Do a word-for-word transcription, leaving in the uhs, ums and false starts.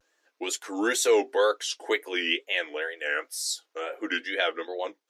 was Caruso, Burks, Quickley, and Larry Nance. Uh, who did you have number one?